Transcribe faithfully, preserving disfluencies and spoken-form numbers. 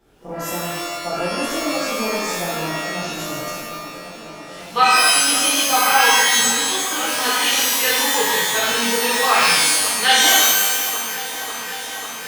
Ваше принесение поправок в Конституцию рассмотрели в первую очередь, как наиболее важно.